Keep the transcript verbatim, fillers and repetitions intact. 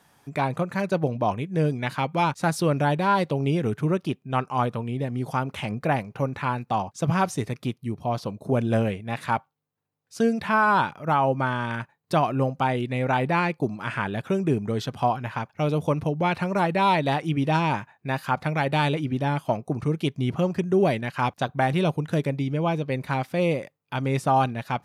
การค่อนข้างจะบ่งบอกนิดนึงนะครับว่าสัดส่วนรายได้ตรงนี้หรือธุรกิจ non oil ตรงนี้เนี่ยมีความแข็งแกร่งทนทานต่อสภาพเศรษฐกิจอยู่พอสมควรเลยนะครับซึ่งถ้าเรามาเจาะลงไปในรายได้กลุ่มอาหารและเครื่องดื่มโดยเฉพาะนะครับเราจะค้นพบว่าทั้งรายได้และ อี บี ดี เอ นะครับทั้งรายได้และ อี บี ดี เอ ของกลุ่มธุรกิจนี้เพิ่มขึ้นด้วยนะครับจากแบรนด์ที่เราคุ้นเคยกันดีไม่ว่าจะเป็นคาเฟ่Amazon นะครับ